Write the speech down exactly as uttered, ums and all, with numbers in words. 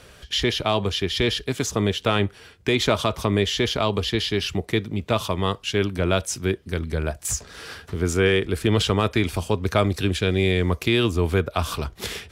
שש ארבע שש שש אפס חמש שתיים תשע אחת חמש שש ארבע שש שש, מוקד מיטה חמה של גלץ וגלגלץ. וזה, לפי מה שמעתי, לפחות בכמה מקרים שאני מכיר, זה עובד אחלה.